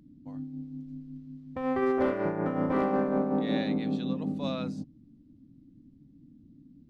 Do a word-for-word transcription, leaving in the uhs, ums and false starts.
Yeah, it gives you a little fuzz.